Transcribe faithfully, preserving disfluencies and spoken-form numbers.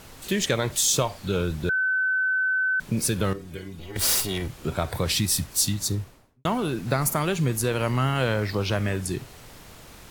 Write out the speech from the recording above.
Tu sais, jusqu'à temps que tu sortes de... de... Tu sais, d'un, d'un milieu si rapproché, si petit, tu sais. Non, dans ce temps-là, je me disais vraiment, euh, je vais jamais le dire.